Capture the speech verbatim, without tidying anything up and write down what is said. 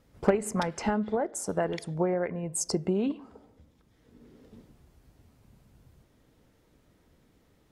Place my template so that it's where it needs to be.